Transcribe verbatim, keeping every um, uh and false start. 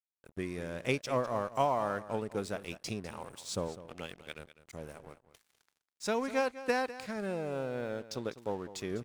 The uh, H R R R only goes out eighteen hours, so I'm not even going to try that one. So we got that kind of to look forward to.